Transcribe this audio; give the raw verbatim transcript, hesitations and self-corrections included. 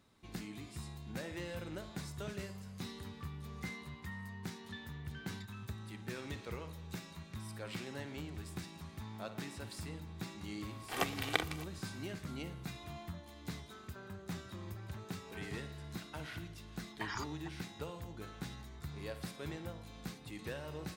Длились, наверное, сто лет. Тебе в метро скажи на милость, а ты совсем не изменилась. Нет, нет. Привет, а жить ты будешь долго. Я вспоминал тебя вот